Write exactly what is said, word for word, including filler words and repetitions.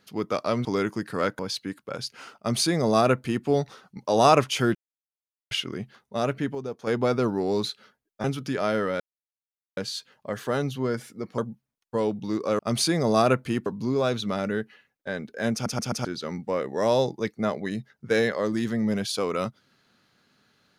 with the I'm politically correct, I speak best. I'm seeing a lot of people, a lot of church, actually, a lot of people that play by their rules, friends with the I R S, are friends with the pro blue. Uh, I'm seeing a lot of people, Blue Lives Matter and anti-Semitism, but we're all like, not we, they are leaving Minnesota.